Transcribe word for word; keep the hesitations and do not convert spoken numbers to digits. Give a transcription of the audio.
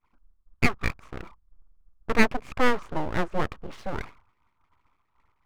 emphatically, but I could scarcely as yet be sure.